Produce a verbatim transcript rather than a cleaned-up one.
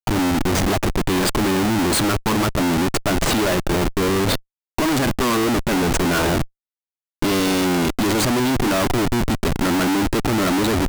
es la que tú tienes con el mundo, es una forma también expansiva de poder todos conocer todo lo que has mencionado. Eh, y eso está muy vinculado con Júpiter. Normalmente cuando hablamos de Júpiter